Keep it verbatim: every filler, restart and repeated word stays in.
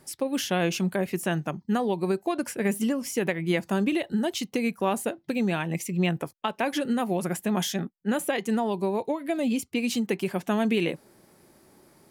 с повышающим коэффициентом. Налоговый кодекс разделил все дорогие автомобили на четыре класса премиальных сегментов, а также на возрасты машин. На сайте налогового органа есть перечень таких автомобилей.